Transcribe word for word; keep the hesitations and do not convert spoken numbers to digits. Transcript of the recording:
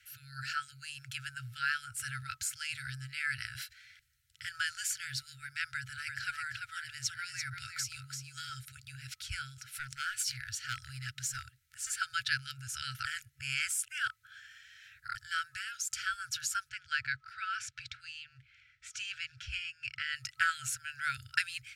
for Halloween given the violence that erupts later in the narrative. And my listeners will remember that I covered one of his earlier books, You Will Love What You Have Killed, for last year's Halloween episode. This is how much I love this author. Lambert's talents are something like a cross between Stephen King and Alice Munro. I mean,